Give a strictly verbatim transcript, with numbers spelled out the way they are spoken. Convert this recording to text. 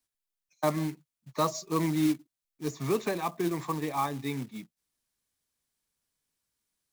ähm, dass irgendwie es virtuelle Abbildung von realen Dingen gibt.